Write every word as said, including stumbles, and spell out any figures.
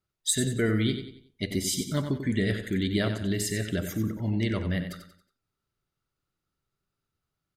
Sudbury était si impopulaire que les gardes laissèrent la foule emmener leur maître.